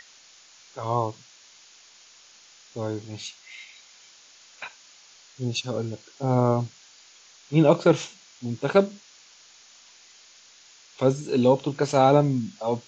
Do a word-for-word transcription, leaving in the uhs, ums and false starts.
اه. طيب ماشي. مش هقول لك آه مين اكتر ف- منتخب فاز اللي هو بطولة كأس العالم او